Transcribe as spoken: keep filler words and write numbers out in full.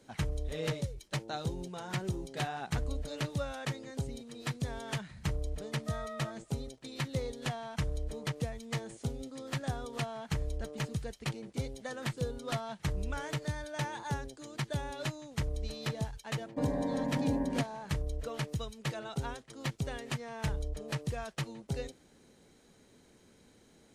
Hei, tak tahu malukah aku keluar dengan si Mina bernama Siti Lela. Bukannya sungguh lawa, tapi suka terkincit dalam seluar. Manalah aku tahu dia ada penyakit kah? Confirm kalau aku tanya, mukaku kan